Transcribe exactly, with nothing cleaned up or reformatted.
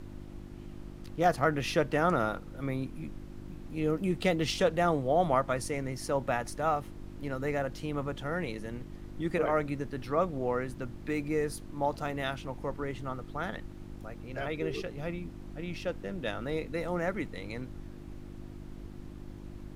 Yeah, it's hard to shut down a. I mean, you, you know, you can't just shut down Walmart by saying they sell bad stuff. You know, they got a team of attorneys, and you could right. argue that the drug war is the biggest multinational corporation on the planet. Like, you know, Absolutely. how are you gonna shut? How do you how do you shut them down? They they own everything, and